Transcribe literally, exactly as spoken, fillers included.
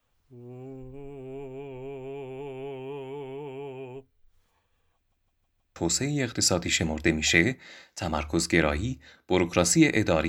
توسعه اقتصادی شمرده میشه تمرکزگرایی، بوروکراسی اداری